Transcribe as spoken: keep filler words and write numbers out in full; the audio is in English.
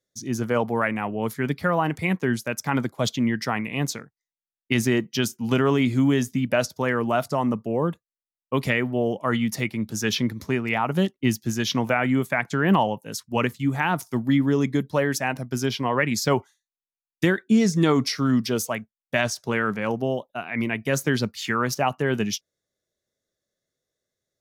is available right now. Well, if you're the Carolina Panthers, that's kind of the question you're trying to answer. Is it just literally who is the best player left on the board? Okay, well, are you taking position completely out of it? Is positional value a factor in all of this? What if you have three really good players at that position already? So there is no true just like best player available. I mean, I guess there's a purist out there that is